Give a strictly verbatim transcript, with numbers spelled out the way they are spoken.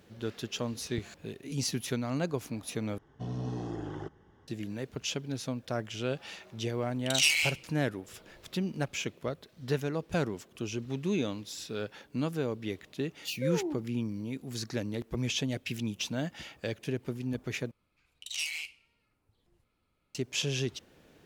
dotyczących instytucjonalnego funkcjonowania cywilnej potrzebne są także działania partnerów, w tym na przykład deweloperów, którzy budując nowe obiekty już powinni uwzględniać pomieszczenia piwniczne, które powinny posiadać przeżycia.